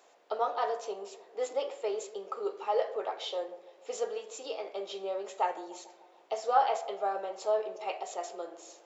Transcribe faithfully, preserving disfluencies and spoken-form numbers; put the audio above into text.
Among other things, this next phase include pilot production, feasibility and engineering studies, as well as environmental impact assessments.